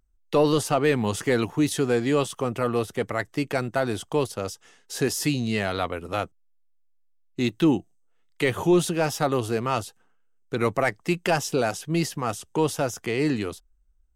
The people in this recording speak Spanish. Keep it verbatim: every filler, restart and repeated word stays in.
Todos sabemos que el juicio de Dios contra los que practican tales cosas se ciñe a la verdad. Y tú, que juzgas a los demás, pero practicas las mismas cosas que ellos,